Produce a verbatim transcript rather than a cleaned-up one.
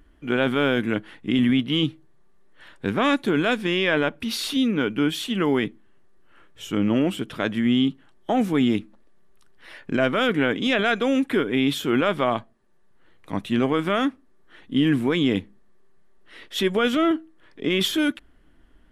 de l'aveugle et lui dit « Va te laver à la piscine de Siloé ». Ce nom se traduit « envoyé ». L'aveugle y alla donc et se lava. Quand il revint, il voyait. Ses voisins et ceux